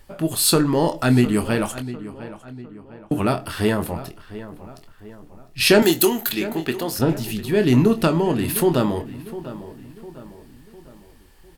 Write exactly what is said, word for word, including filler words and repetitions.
pour seulement améliorer leur pour la réinventer. Jamais donc les compétences individuelles et notamment les fondamentaux